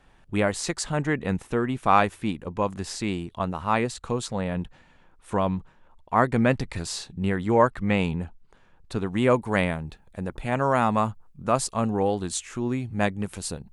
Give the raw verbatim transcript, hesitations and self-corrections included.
We are six hundred thirty-five feet above the sea on the highest coastland from Argamenticus near York, Maine, to the Rio Grande, and the panorama thus unrolled is truly magnificent.